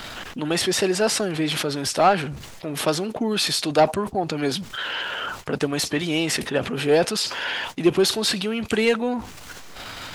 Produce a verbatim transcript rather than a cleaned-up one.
numa especialização, em vez de fazer um estágio, como fazer um curso, estudar por conta mesmo, para ter uma experiência, criar projetos e depois conseguir um emprego